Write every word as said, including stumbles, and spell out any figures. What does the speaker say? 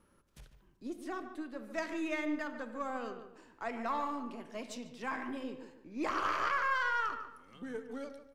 It's up to the very end of the world. A long and wretched journey. Yeah! We're, we're